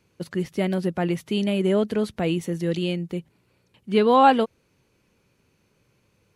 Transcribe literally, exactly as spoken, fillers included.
los cristianos de Palestina y de otros países de Oriente. Llevó a los